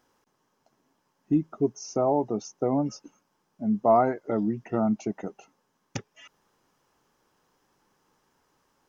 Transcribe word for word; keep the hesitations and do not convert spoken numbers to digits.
He could sell the stones and buy a return ticket.